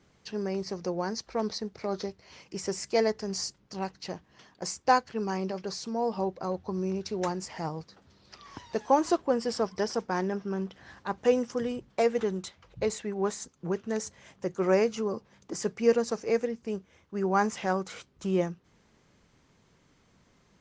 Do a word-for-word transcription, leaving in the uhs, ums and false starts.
remains of the once promising project is a skeleton structure, a stark reminder of the small hope our community once held. The consequences of this abandonment are painfully evident as we witness the gradual disappearance of everything we once held dear.